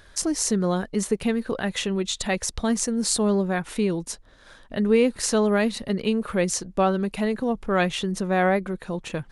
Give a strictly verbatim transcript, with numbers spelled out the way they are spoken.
Closely similar is the chemical action which takes place in the soil of our fields, and we accelerate and increase it by the mechanical operations of our agriculture.